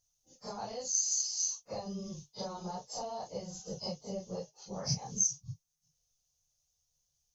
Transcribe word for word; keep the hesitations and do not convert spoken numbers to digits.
Goddess Gandamata is depicted with four hands.